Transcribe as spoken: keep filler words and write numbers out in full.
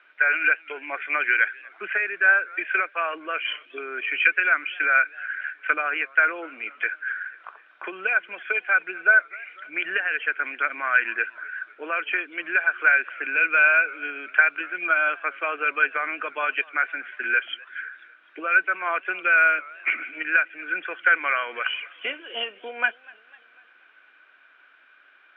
dərin rədd olmasına görə. Bu seridə bir sıra fəallar şirkət eləmişdilər, səlahiyyətləri olmayıbdı. Kulli atmosfer Təbrizdə milli hərəkətə mütəmayildir. Onlar ki, milli həqləri istəyirlər və Təbrizin və xüsusən Azərbaycanın qabağa getməsini istəyirlər. Bunlara cəmaatın və millətimizin çox dər marağı var. Siz e, bu